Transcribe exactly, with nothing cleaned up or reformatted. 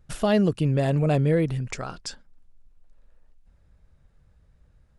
A fine-looking man when I married him, Trot.